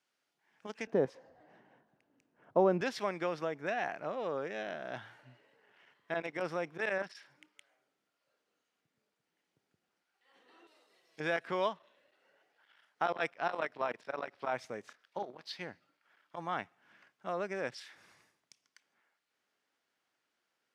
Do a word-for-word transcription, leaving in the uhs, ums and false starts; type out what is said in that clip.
Look at this. Oh, and this one goes like that. Oh, yeah. And it goes like this. Is that cool? I like I like lights. I like flashlights. Oh, what's here? Oh, my. Oh, look at this.